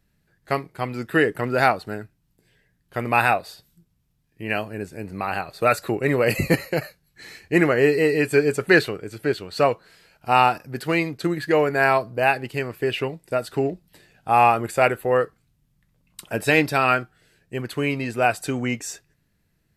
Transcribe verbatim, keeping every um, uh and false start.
Come come to the crib. Come to the house, man. Come to my house. You know, and it's, and it's my house. So that's cool. Anyway, anyway, it, it, it's, it's official. It's official. So uh, between two weeks ago and now, that became official. That's cool. Uh, I'm excited for it. At the same time, in between these last two weeks,